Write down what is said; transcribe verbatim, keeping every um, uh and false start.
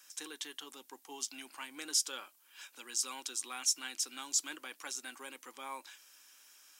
hostility to the proposed new prime minister. The result is last night's announcement by President Rene Preval